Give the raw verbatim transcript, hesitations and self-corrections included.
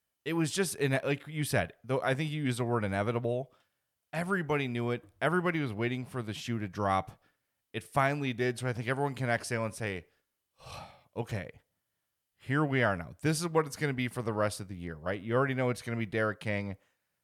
it was just, in, like you said, though I think you used the word inevitable. Everybody knew it. Everybody was waiting for the shoe to drop. It finally did. So I think everyone can exhale and say, okay, here we are now. This is what it's going to be for the rest of the year, right? You already know it's going to be Derek King.